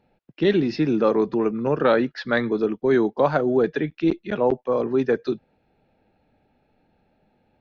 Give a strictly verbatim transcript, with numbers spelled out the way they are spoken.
Kelly Sildaru tuleb Norra X-mängudel koju kahe uue triki ja laupäeval võidetud